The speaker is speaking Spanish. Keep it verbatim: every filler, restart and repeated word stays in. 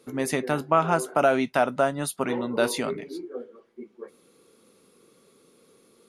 mesetas bajas para evitar daños por inundaciones.